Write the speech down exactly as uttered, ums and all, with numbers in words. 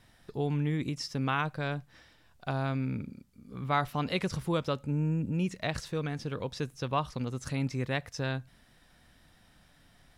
Om nu iets te maken um, waarvan ik het gevoel heb dat n- niet echt veel mensen erop zitten te wachten, omdat het geen directe